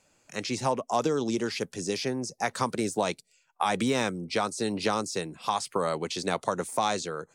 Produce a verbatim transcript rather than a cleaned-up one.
And she's held other leadership positions at companies like I B M, Johnson and Johnson, Hospira, which is now part of Pfizer,